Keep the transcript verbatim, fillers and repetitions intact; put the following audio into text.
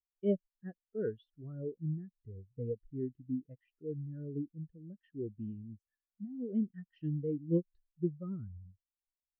If, at first, while inactive, they appeared to be extraordinarily intellectual beings, now in action they looked divine.